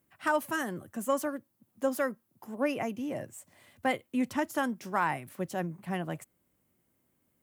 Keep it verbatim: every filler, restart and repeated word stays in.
How fun, because those are those are great ideas. But you touched on drive, which I'm kind of like,